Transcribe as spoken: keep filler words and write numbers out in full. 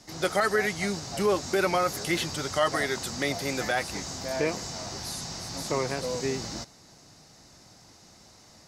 The carburetor, you do a bit of modification to the carburetor to maintain the vacuum. Yeah. So it has to be